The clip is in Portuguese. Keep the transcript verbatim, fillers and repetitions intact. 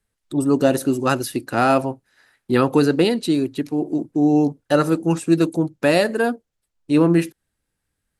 os lugares que os guardas ficavam. E é uma coisa bem antiga. Tipo, o, o, ela foi construída com pedra e uma mistura